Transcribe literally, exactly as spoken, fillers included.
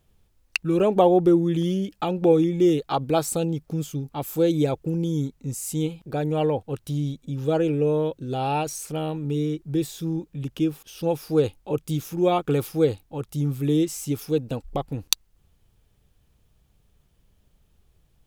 Lorang gbaku be wiri angbɔɔyile ablasan ni kunsu afɔɛ yakun ni nsii ganyualɔ ɔti ivari lɔ laa sran me besu like suɔfuɛ ɔti furua klɛfuɛ ɔti mvle siefuɛ dan kpakun.